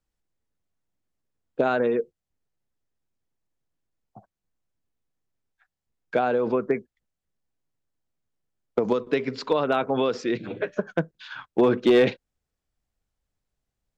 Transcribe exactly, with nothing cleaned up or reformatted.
Cara, eu, cara, eu vou ter, eu vou ter que discordar com você, porque